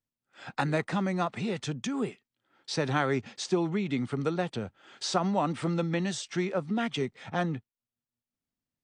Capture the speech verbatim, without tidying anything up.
"And they're coming up here to do it," said Harry, still reading from the letter. "Someone from the Ministry of Magic, and—"